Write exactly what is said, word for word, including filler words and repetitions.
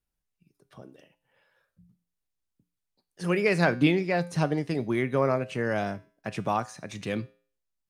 Get the pun there. So what do you guys have? Do you guys have anything weird going on at your uh, at your box, at your gym?